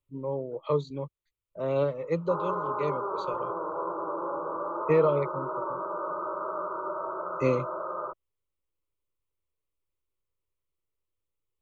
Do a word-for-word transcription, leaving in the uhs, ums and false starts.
وحزنه. آه، ادى دور جامد بصراحة. ايه رأيك انت فيه؟ ايه؟